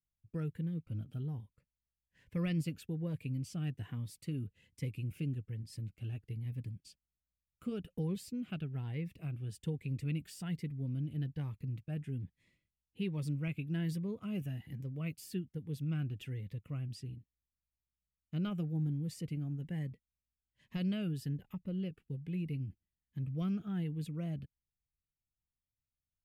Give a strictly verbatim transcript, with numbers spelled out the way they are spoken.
broken open at the lock. Forensics were working inside the house too, taking fingerprints and collecting evidence. Kurt Olsen had arrived and was talking to an excited woman in a darkened bedroom. He wasn't recognizable either in the white suit that was mandatory at a crime scene. Another woman was sitting on the bed. Her nose and upper lip were bleeding, and one eye was red.